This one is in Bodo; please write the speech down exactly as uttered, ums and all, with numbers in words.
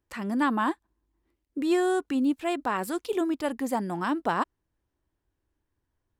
थाङो नामा? बेयो बेनिफ्राय बाजौ किल'मिटार गोजान नङा होमबा?